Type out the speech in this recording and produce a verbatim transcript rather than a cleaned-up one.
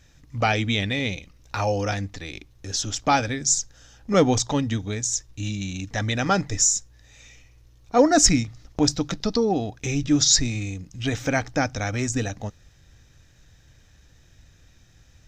Va y viene ahora entre sus padres, nuevos cónyuges y también amantes. Aún así, puesto que todo ello se refracta a través de la